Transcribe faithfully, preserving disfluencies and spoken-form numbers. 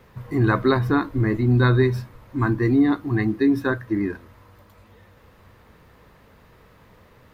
En la plaza Merindades mantenía una intensa actividad.